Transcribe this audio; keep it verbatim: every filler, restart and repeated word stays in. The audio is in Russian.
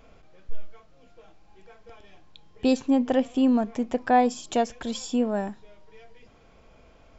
песня трофима ты такая сейчас красивая